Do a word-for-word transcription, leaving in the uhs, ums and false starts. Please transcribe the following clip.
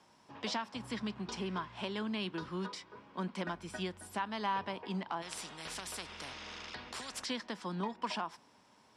beschäftigt sich mit dem Thema Hello Neighborhood und thematisiert das Zusammenleben in all seinen Facetten. Kurzgeschichten von Nachbarschaft